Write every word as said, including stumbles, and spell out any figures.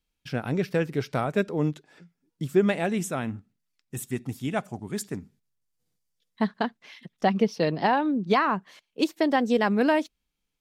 Schon Angestellte gestartet und ich will mal ehrlich sein, es wird nicht jeder Prokuristin. Dankeschön. Ähm, ja, ich bin Daniela Müller. Ich